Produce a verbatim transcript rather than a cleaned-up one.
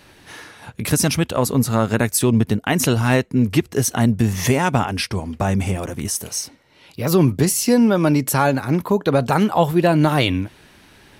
Christian Schmidt aus unserer Redaktion mit den Einzelheiten. Gibt es einen Bewerberansturm beim Heer oder wie ist das? Ja, so ein bisschen, wenn man die Zahlen anguckt, aber dann auch wieder nein.